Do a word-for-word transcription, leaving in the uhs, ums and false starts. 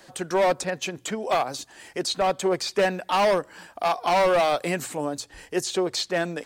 to draw attention to us. It's not to extend our uh, our uh, influence. It's to extend the